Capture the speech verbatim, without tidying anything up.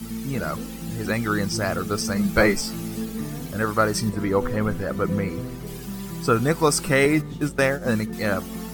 you know, his angry and sad are the same face. And everybody seems to be okay with that but me. So Nicolas Cage is there, and uh,